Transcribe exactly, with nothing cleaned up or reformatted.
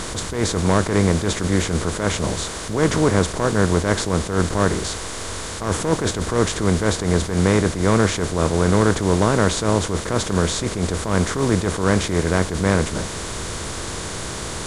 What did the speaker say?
space of marketing and distribution professionals, Wedgwood has partnered with excellent third parties. Our focused approach to investing has been made at the ownership level in order to align ourselves with customers seeking to find truly differentiated active management.